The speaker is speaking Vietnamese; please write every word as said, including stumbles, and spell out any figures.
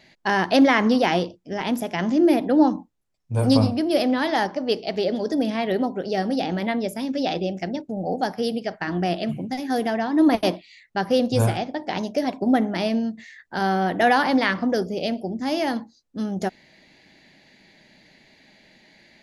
À, em làm như vậy là em sẽ cảm thấy mệt đúng không? Dạ Như vâng. giống như em nói là cái việc vì em ngủ từ mười hai rưỡi một giờ mới dậy mà năm giờ sáng em phải dậy thì em cảm giác buồn ngủ, và khi em đi gặp bạn bè em cũng thấy hơi đau đó, nó mệt. Và khi em chia Dạ. sẻ tất cả những kế hoạch của mình mà em uh, đâu đó em làm không được thì em cũng thấy uh, um, trời